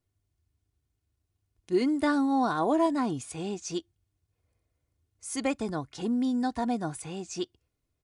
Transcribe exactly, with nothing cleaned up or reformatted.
分断を煽らない政治。すべての県民のための政治。